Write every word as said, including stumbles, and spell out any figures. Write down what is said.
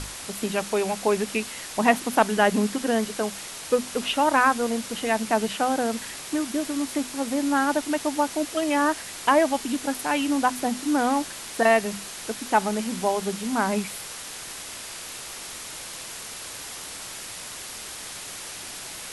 Assim, já foi uma coisa que, uma responsabilidade muito grande. Então, eu, eu chorava, eu lembro que eu chegava em casa chorando. Meu Deus, eu não sei fazer nada, como é que eu vou acompanhar? Ah, eu vou pedir pra sair, não dá certo, não. Sério, eu ficava nervosa demais.